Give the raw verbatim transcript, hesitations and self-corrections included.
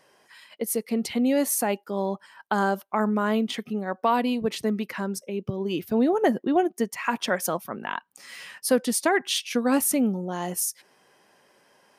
It's a continuous cycle of our mind tricking our body, which then becomes a belief. And we want to we want to detach ourselves from that. So to start stressing less,